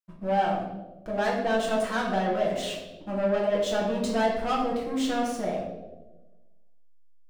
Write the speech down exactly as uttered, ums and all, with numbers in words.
Well, the right thou shalt have thy wish, although whether it shall be to thy profit who shall say?